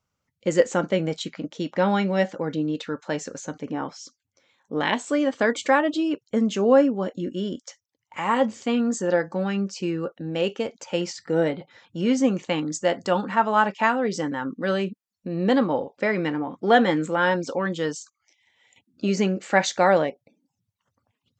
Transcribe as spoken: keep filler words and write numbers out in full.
Is it something that you can keep going with, or do you need to replace it with something else? Lastly, the third strategy, enjoy what you eat. Add things that are going to make it taste good, using things that don't have a lot of calories in them, really minimal, very minimal. Lemons, limes, oranges, using fresh garlic.